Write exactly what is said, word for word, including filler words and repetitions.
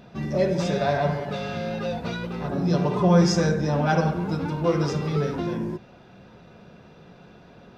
Eddie said, I, I, I don't, you know, McCoy said, you know, I don't, the, the word doesn't mean anything.